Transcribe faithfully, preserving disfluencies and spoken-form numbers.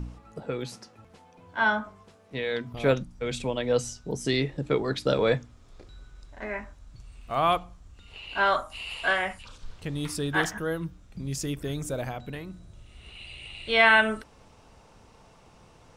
the host. Oh. Here, try to host one, I guess. We'll see if it works that way. Okay. Oh. Oh. Uh. Can you see this, uh, Grim? Can you see things that are happening? Yeah, I'm...